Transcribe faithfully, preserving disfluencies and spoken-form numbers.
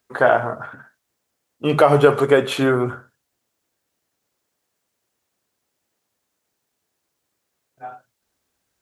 Carro. Um carro de aplicativo.